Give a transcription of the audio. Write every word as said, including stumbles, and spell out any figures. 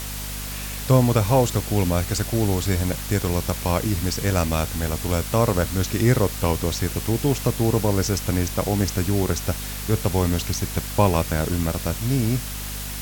Tuo on muuten hauska kulma. Ehkä se kuuluu siihen tietyllä tapaa ihmiselämään, että meillä tulee tarve myöskin irrottautua siitä tutusta, turvallisesta, niistä omista juurista, jotta voi myöskin sitten palata ja ymmärtää, että niin,